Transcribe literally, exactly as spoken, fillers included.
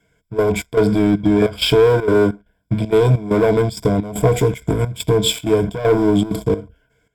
Alors tu passes de, de Herschel, euh, Glenn, ou alors même si t'es un enfant, tu vois, tu peux même t'identifier à Karl ou aux autres, euh,